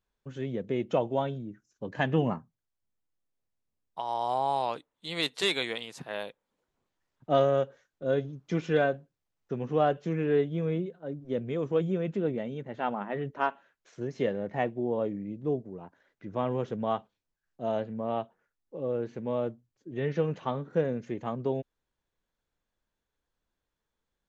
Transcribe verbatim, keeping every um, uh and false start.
同时也被赵光义所看中了。哦，因为这个原因才，呃呃，就是怎么说啊？就是因为呃，也没有说因为这个原因才杀嘛，还是他词写的太过于露骨了。比方说什么，呃，什么，呃，什么人生长恨水长东。